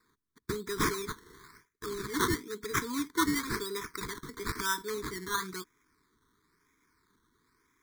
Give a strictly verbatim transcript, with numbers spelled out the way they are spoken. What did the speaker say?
Entonces, eh, no sé, me parece muy curioso las cosas que te estabas mencionando.